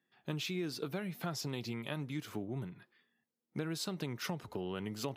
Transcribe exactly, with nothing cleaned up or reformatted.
and she is a very fascinating and beautiful woman. There is something tropical and exotic